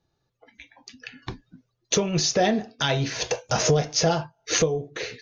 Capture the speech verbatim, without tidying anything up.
Twngsten, aifft, athletau, ffowc,